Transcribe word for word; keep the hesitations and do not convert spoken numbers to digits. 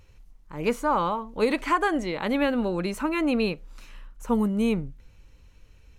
알겠어. 뭐 이렇게 하던지 아니면 뭐 우리 성현님이 성우님